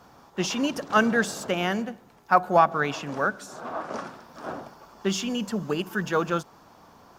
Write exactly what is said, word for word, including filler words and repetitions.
Does she need to understand how cooperation works? Does she need to wait for JoJo's